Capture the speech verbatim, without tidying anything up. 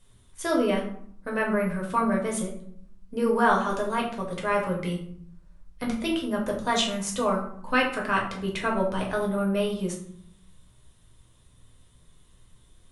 Sylvia, remembering her former visit, knew well how delightful the drive would be, and thinking of the pleasure in store, quite forgot to be troubled by Eleanor Mayhew's